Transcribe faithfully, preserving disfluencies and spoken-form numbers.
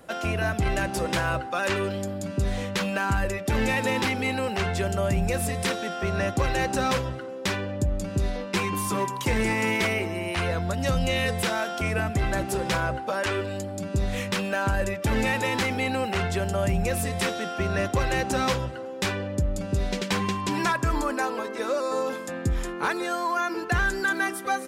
Akira minato na balloon. Nari tungene ni minu nujono ingesi tipipine koneta. It's okay. Amanyongeta akira minato na balloon. Nari tungene ni minu nujono ingesi tipipine koneta. Nadumu na ngojo. And you and done an express.